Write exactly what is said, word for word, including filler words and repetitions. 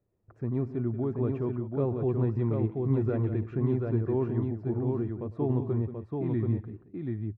Ценился любой клочок колхозной земли, не занятой пшеницей, рожью, кукурузой, подсолнухами или викой.